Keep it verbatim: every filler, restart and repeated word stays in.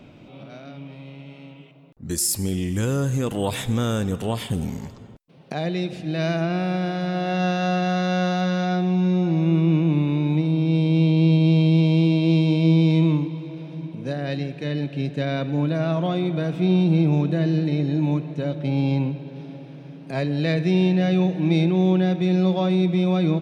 بسم الله الرحمن الرحيم. ألف لام ميم. ذلك الكتاب لا ريب فيه هدى للمتقين الذين يؤمنون بالغيب ويقيمون